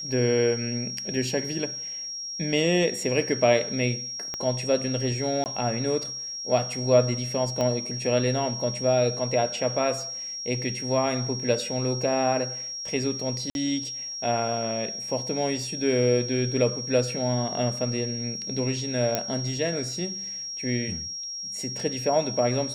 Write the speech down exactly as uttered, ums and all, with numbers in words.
de, de chaque ville. Mais c'est vrai que pareil, mais quand tu vas d'une région à une autre, ouais, tu vois des différences quand- culturelles énormes. Quand tu vas, quand tu es à Chiapas et que tu vois une population locale, très authentique, euh, fortement issue de, de- de la population, hein, enfin des- d'origine euh, indigène aussi, tu, Hmm. c'est très différent de par exemple